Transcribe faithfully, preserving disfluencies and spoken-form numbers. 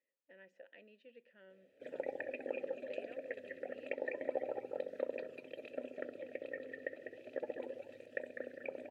And I said, I need you to come talk to me. If they don't believe me,